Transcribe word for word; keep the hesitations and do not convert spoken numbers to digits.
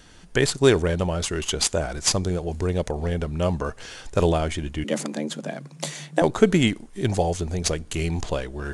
Basically, a randomizer is just that. It's something that will bring up a random number that allows you to do different things with that. Now, it could be involved in things like gameplay, where